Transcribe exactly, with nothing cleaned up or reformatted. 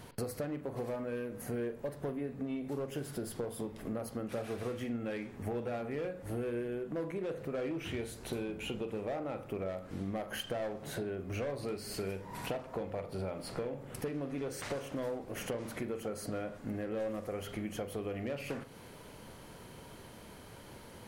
zostanie pochowany w odpowiedni, uroczysty sposób na cmentarzu w rodzinnej Włodawie, w mogile, która już jest przygotowana, która ma kształt brzozy z czapką partyzancką. W tej mogile spoczną szczątki doczesne Leona Taraszkiewicza, pseudonim Jaszcząb.